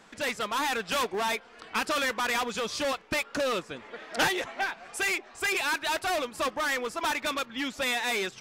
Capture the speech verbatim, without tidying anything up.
Let me tell you something. I had a joke, right? I told everybody I was your short, thick cousin. see, see, I, I told him. So, Brian, when somebody come up to you saying, hey, it's